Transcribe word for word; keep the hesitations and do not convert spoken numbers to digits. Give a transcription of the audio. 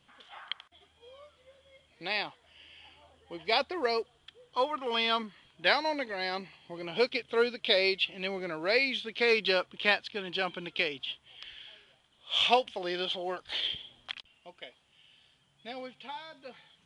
Now, we've got the rope over the limb, down on the ground. We're going to hook it through the cage, and then we're going to raise the cage up. The cat's going to jump in the cage. Hopefully this will work. Okay. Now we've tied the